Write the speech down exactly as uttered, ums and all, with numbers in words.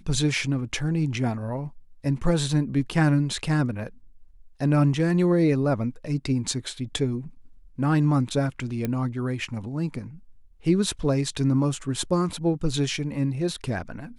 position of Attorney General in President Buchanan's cabinet, and on January eleventh, eighteen sixty-two, nine months after the inauguration of Lincoln, he was placed in the most responsible position in his cabinet,